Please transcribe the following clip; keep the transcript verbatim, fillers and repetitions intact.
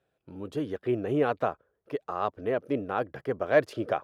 مجھے یقین نہیں آتا کہ آپ نے اپنی ناک ڈھکے بغیر چھینکا۔